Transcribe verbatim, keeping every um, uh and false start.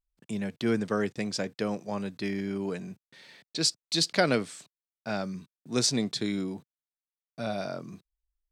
you know, doing the very things I don't want to do, and just just kind of um, listening to um,